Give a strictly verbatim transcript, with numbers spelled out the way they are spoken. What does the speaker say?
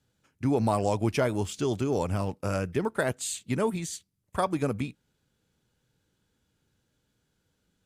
do a monologue, which I will still do, on how uh, Democrats, you know, he's probably going to beat